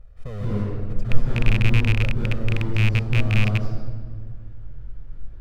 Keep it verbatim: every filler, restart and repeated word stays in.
for